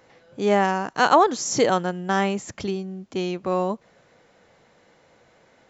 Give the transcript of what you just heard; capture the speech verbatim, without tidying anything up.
ya I I want to sit on a nice clean table